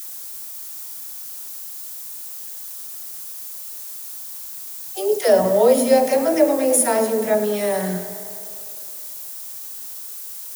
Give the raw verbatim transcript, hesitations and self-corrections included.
Então, hoje eu até mandei uma mensagem para minha